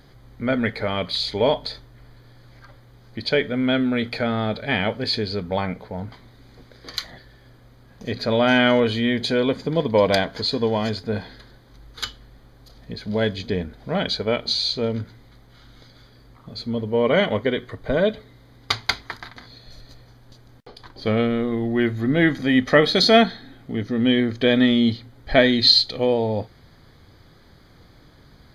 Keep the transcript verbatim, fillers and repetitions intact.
memory card slot. You take the memory card out, this is a blank one, it allows you to lift the motherboard out, because otherwise the it's wedged in. Right, so that's um, that's the motherboard out. We'll get it prepared. So we've removed the processor, we've removed any paste or